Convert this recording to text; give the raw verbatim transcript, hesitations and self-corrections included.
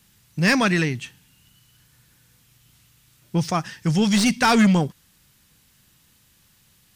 Né, Marileide? Vou falar, eu vou visitar o irmão.